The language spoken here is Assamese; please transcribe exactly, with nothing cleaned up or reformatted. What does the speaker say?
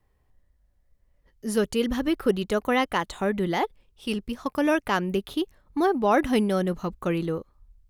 জটিলভাৱে খোদিত কৰা কাঠৰ দোলাত শিল্পীসকলৰ কাম দেখি মই বৰ ধন্য অনুভৱ কৰিলোঁ।